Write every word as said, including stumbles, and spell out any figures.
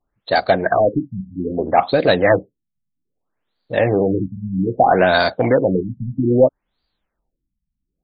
chả cần ai thích mình đọc rất là nhanh. Đấy, mình sợ là không biết là mình